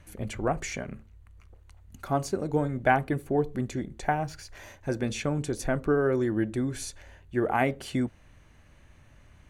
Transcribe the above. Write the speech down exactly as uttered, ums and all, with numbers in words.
interruption. Constantly going back and forth between tasks has been shown to temporarily reduce your I Q.